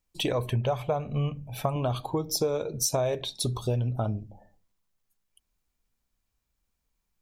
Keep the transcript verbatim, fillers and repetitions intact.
die auf dem Dach landen, fangen nach kurzer Zeit zu brennen an.